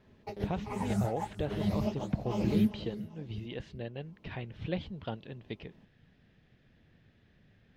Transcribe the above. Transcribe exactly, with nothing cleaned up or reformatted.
Fassen Sie auf, dass sich aus dem Problemchen, wie Sie es nennen, kein Flächenbrand entwickelt.